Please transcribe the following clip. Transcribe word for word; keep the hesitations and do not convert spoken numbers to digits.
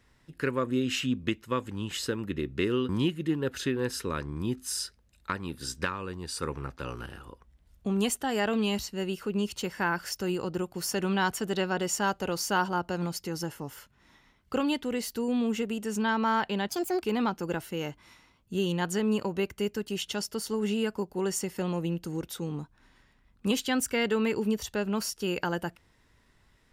Krvavější bitva, v níž jsem kdy byl, nikdy nepřinesla nic ani vzdáleně srovnatelného. U města Jaroměř ve východních Čechách stojí od roku sedmnáct set devadesát rozsáhlá pevnost Josefov. Kromě turistů může být známá i nadšencům kinematografie. Její nadzemní objekty totiž často slouží jako kulisy filmovým tvůrcům. Měšťanské domy uvnitř pevnosti, ale tak